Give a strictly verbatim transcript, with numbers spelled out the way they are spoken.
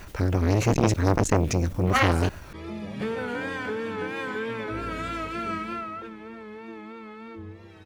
ทางดอกให้แค่ยี่สิบห้าเปอร์เซ็นต์จริงกับคุณลูกค้า